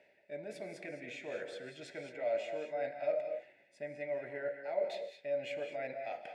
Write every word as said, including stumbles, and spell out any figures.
And this one's going to be shorter, so we're just going to draw a short line up. Same thing over here, out, and a short line up.